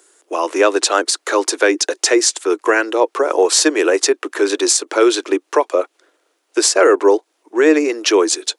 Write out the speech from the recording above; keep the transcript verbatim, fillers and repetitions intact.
while the other types cultivate a taste for grand opera or simulate it because it is supposedly proper, the cerebral really enjoys it.